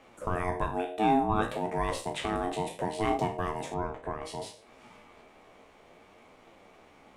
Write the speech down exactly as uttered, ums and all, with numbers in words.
But we do recognise the challenges presented by this road crisis.